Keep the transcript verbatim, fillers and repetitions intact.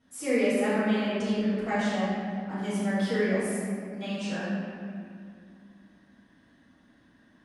Sirius ever made a deep impression on his mercurial nature.